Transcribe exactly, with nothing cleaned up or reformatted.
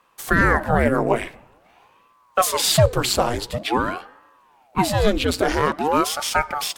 For your greater win. This is supersized Jura. This isn't just a happiness, a circumstance.